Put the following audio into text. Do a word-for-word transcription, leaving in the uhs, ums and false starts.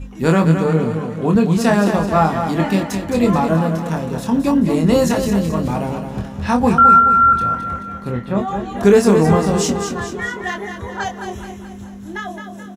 여러분들 오늘 이사야서가 이렇게 특별히 말하는 듯한 성경 내내 사실은 이건 말하고 있고 있죠. 그렇죠? 그래서 로마서 십